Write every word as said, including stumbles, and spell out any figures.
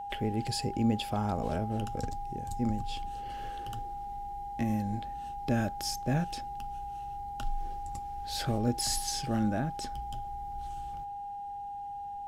created. You could say image file or whatever, but yeah, image. And that's that. So let's run that.